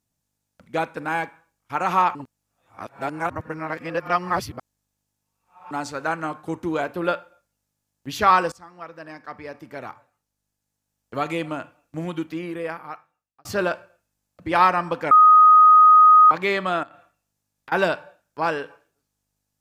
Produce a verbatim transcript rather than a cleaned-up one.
gatanak හරහා දංගන ප්‍රනරකින් දම් ආසිබ නාසදන කොටුව ඇතුළ විශාල සංවර්ධනයක් අපි ඇති කරා. ඒ වගේම මුහුදු තීරය අසල අපි ආරම්භ කරා. වගේම අල වල්